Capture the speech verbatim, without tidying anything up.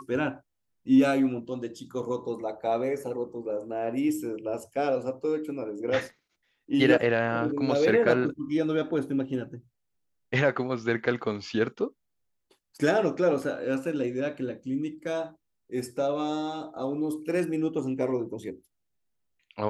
recuperar. Y hay un montón de chicos rotos la cabeza, rotos las narices, las caras, o sea, todo hecho una desgracia. Y era, era como cerca al... Pues, ya no había puesto, imagínate. Era como cerca al concierto. Claro, claro, o sea, esa es la idea, que la clínica estaba a unos tres minutos en carro del concierto. Oh,